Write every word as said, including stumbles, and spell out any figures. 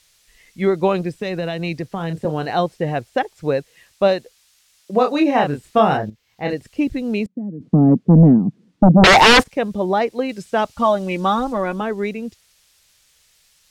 you were going to say that I need to find someone else to have sex with, but what we have is fun, and it's keeping me satisfied for now. So do I ask him politely to stop calling me mom, or am I reading